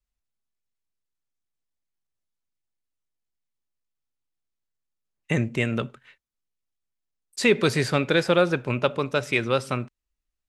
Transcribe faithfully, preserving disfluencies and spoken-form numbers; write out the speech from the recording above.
Entiendo. Sí, pues si son tres horas de punta a punta, sí es bastante.